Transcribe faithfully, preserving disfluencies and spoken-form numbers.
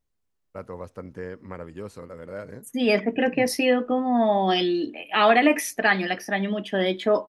Plato bastante maravilloso, la verdad, ¿eh? Sí, ese creo que ha sido como el... Ahora la extraño, la extraño mucho. De hecho,